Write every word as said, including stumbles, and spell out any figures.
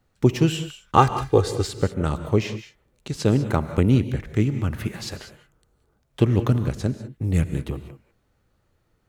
بہٕ چھس اتھ فٲصلس پیٹھ ناخوش ز سٲنۍ کمپنی پیٹھ پیٚیہ منفی اثر، تہٕ لوٗکن گژھن نیرنہٕ دِیُن۔